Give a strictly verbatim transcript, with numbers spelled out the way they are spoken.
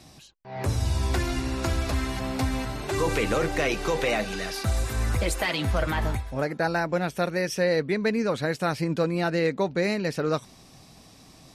COPE Lorca y COPE Águilas. Estar informado. Hola, ¿qué tal? Buenas tardes. Eh, bienvenidos a esta sintonía de COPE. Les saluda